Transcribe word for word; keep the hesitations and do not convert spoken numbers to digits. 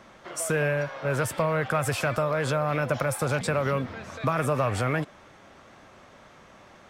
Zespoły klasy światowej, że one te proste rzeczy robią bardzo dobrze. My